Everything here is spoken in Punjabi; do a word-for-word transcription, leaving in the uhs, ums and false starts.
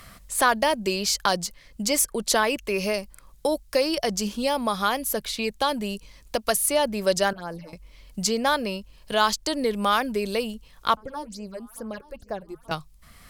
ਸਾਡਾ ਦੇਸ਼ ਅੱਜ ਜਿਸ ਉਚਾਈ ਤੇ ਹੈ, ਉਹ ਕਈ ਅਜਿਹੀਆਂ ਮਹਾਨ ਸ਼ਖਸੀਅਤਾਂ ਦੀ ਤਪੱਸਿਆ ਦੀ ਵਜ੍ਹਾ ਨਾਲ ਹੈ, ਜਿਨ੍ਹਾਂ ਨੇ ਰਾਸ਼ਟਰ ਨਿਰਮਾਣ ਦੇ ਲਈ ਆਪਣਾ ਜੀਵਨ ਸਮਰਪਿਤ ਕਰ ਦਿੱਤਾ।